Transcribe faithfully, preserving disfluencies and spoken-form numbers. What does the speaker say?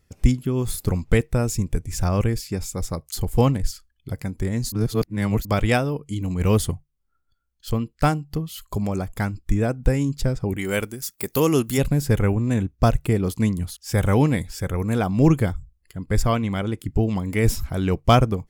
platillos, trompetas, sintetizadores y hasta saxofones. La cantidad de instrumentos es variado y numeroso. Son tantos como la cantidad de hinchas auriverdes que todos los viernes se reúnen en el Parque de los Niños. Se reúne, se reúne la murga, que ha empezado a animar al equipo bumangués, al Leopardo,